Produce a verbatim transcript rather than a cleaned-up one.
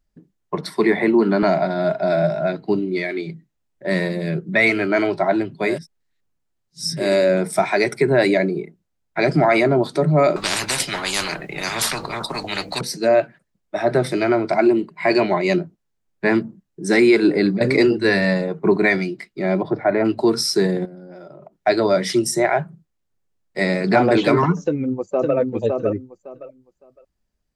بورتفوليو حلو، ان انا آه، آه، اكون يعني آه، باين ان انا متعلم كويس. آه، فحاجات كده يعني، حاجات معينة بختارها بأهداف معينة. يعني هخرج هخرج من الكورس ده بهدف إن أنا متعلم حاجة معينة، فاهم؟ زي الباك إند بروجرامينج. يعني باخد حاليا كورس آه، حاجة وعشرين ساعة آه، جنب علشان الجامعة. تحسن من مستقبلك في الحتة دي.